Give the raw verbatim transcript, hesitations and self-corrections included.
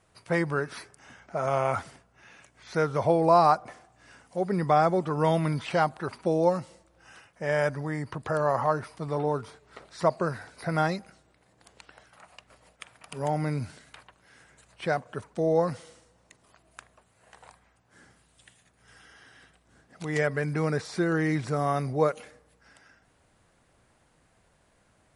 favorites. Uh, says a whole lot. Open your Bible to Romans chapter four, and we prepare our hearts for the Lord's Supper tonight. Romans chapter four. We have been doing a series on what